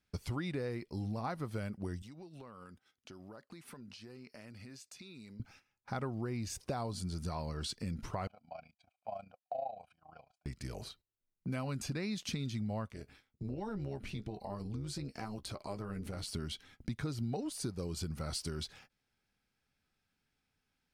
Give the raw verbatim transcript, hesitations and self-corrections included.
a three-day live event where you will learn directly from Jay and his team how to raise thousands of dollars in private money to fund all of your real estate deals. Now, in today's changing market, more and more people are losing out to other investors because most of those investors